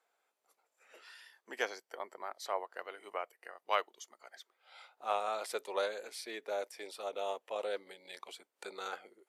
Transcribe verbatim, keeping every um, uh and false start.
Mikä se sitten on tämä sauvakävelyn hyvää tekevä vaikutusmekanismi? Ää, se tulee siitä, että siinä saadaan paremmin niin kuin sitten nämä